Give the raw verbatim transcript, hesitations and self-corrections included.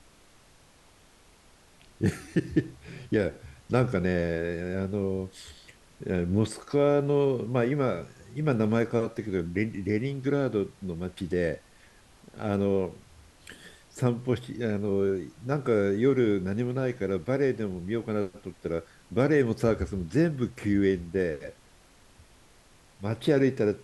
いや、なんかね、あの、いやモスクワの、まあ今、今名前変わったけど、レ、レニングラードの街で、あの、散歩し、あの、なんか夜何もないからバレエでも見ようかなと思ったら、バレエもサーカスも全部休園で、街歩いたら